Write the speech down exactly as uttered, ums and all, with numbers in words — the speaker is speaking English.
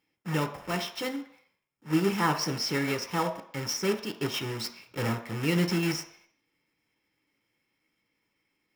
No question, we have some serious health and safety issues in our communities